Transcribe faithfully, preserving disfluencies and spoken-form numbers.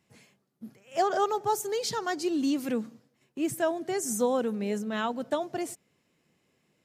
Eu, eu não posso nem chamar de livro. Isso é um tesouro mesmo, é algo tão precioso.